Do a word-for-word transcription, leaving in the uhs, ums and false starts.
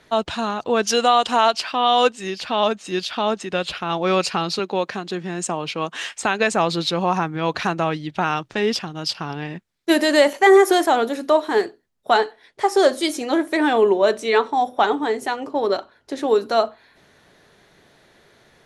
哦，他，我知道他超级超级超级的长，我有尝试过看这篇小说，三个小时之后还没有看到一半，非常的长诶。对对对，但他所有的小说就是都很环，他所有的剧情都是非常有逻辑，然后环环相扣的，就是我觉得